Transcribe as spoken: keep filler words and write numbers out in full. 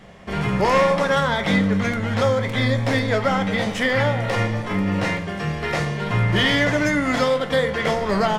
Oh, when I get the blues, Lord, give me a rocking chair. If the blues overtake me, gonna rock